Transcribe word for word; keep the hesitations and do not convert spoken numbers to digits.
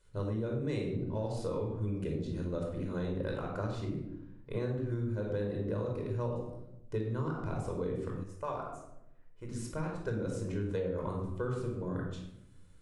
Now the young maiden also, whom Genji had left behind at Akashi, and who had been in delicate health, did not pass away from his thoughts. He dispatched a messenger there on the first of March,